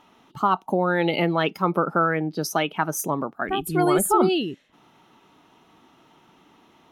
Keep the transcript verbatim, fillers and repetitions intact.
popcorn and like comfort her and just like have a slumber party. That's really sweet.